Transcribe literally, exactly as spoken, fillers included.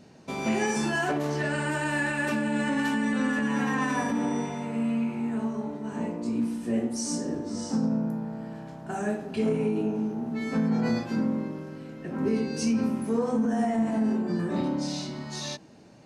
All my defenses are gained, a pitiful and